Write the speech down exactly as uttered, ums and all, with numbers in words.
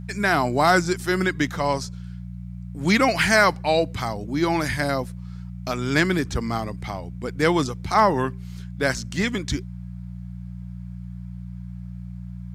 Now, why is it feminine? Because we don't have all power. We only have a limited amount of power. But there was a power that's given to